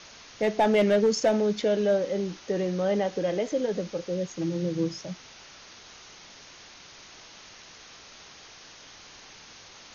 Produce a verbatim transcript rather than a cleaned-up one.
Que también me gusta mucho lo- el turismo de naturaleza y los deportes extremos me gustan.